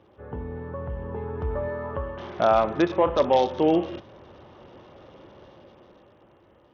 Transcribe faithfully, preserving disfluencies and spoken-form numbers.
Um, this portable tool